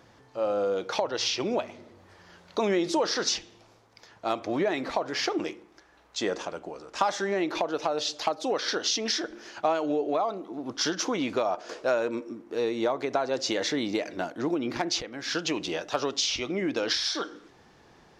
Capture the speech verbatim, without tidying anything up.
呃，靠着行为，更愿意做事情，啊、呃，不愿意靠着圣灵结他的果子。他是愿意靠着他的他做事行事。啊、呃，我我要指出一个，呃呃，也要给大家解释一点的。如果你看前面十九节，他说情欲的事，